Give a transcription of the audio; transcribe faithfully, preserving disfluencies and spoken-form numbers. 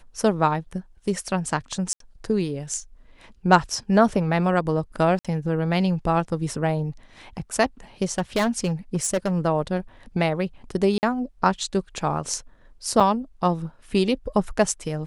survived these transactions two years. But nothing memorable occurred in the remaining part of his reign, except his affiancing his second daughter, Mary, to the young Archduke Charles, son of Philip of Castile.